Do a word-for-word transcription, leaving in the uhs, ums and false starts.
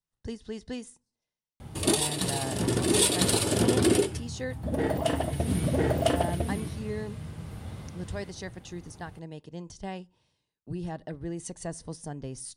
Please, please, please. And uh, t-shirt. Um, I'm here. LaToya, the Sheriff of Truth, is not going to make it in today. We had a really successful Sunday